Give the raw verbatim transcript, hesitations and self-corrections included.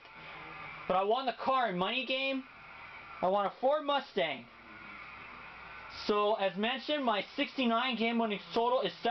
But I won the car and money game. I won a Ford Mustang. So, as mentioned, my sixty-nine game winning total is